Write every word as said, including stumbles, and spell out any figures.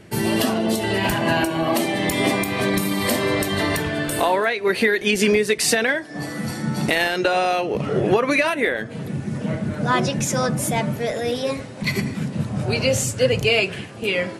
All right, we're here at Easy Music Center, and uh, what do we got here? Logic sold separately. We just did a gig here.